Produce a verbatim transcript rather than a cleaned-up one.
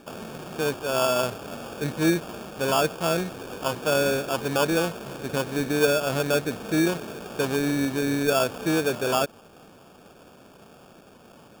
could uh, increase the lifetime of the, of the module, because we do a, a hermetic seal, so we, we uh, seal that the life